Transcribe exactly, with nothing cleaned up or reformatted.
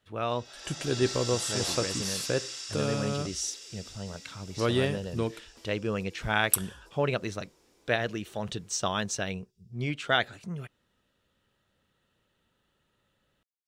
Well, toutes les dépendances sont satisfaites. And then we went into this, you know, playing like Carly Simon and donc, debuting a track and holding up this like badly fonted sign saying new track. Like,